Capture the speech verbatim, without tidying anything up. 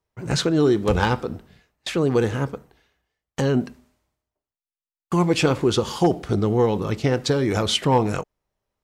That's really what happened. That's really what happened. And Gorbachev was a hope in the world. I can't tell you how strong that was.